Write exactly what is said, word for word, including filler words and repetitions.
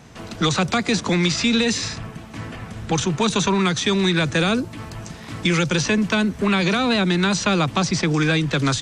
Los ataques con misiles, por supuesto, son una acción unilateral y representan una grave amenaza a la paz y seguridad internacional.